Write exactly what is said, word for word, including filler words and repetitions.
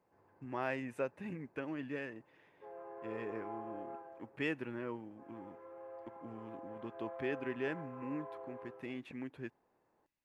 Mas até então ele é, é o, o Pedro, né? O, o, o, o doutor Pedro, ele é muito competente, muito